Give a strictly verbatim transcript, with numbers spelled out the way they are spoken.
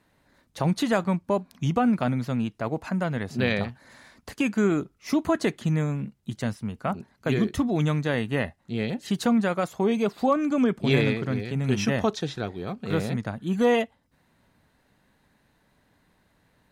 정치자금법 위반 가능성이 있다고 판단을 했습니다. 네. 특히 그 슈퍼챗 기능 있지 않습니까? 그러니까 예. 유튜브 운영자에게 예. 시청자가 소액의 후원금을 보내는 예. 그런 예. 기능인데 그 슈퍼챗이라고요? 그렇습니다. 예. 이게